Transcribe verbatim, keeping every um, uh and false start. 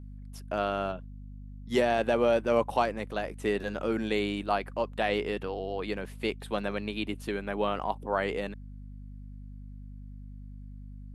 uh, yeah, they were they were quite neglected and only like updated or you know fixed when they were needed to, and they weren't operating.